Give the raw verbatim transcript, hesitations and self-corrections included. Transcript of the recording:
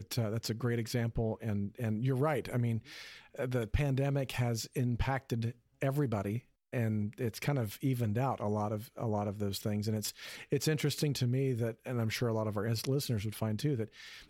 But, uh, that's a great example. And, and you're right. I mean, the pandemic has impacted everybody, and it's kind of evened out a lot of, a lot of those things. And it's, it's interesting to me that, and I'm sure a lot of our listeners would find too, that